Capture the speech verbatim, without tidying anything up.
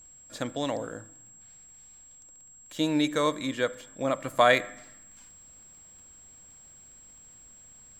temple in order. King Necho of Egypt went up to fight.